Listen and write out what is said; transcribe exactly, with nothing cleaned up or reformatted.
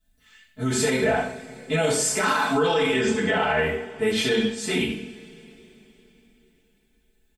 who say that. You know, Scott really is the guy they should see.